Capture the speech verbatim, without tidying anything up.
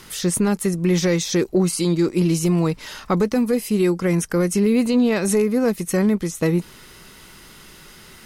в шестнадцать ближайшей осенью или зимой. Об этом в эфире украинского телевидения заявил официальный представитель.